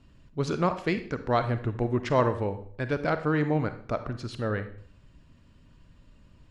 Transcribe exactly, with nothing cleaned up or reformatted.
Was it not fate that brought him to Bogucharovo, and at that very moment, thought Princess Mary.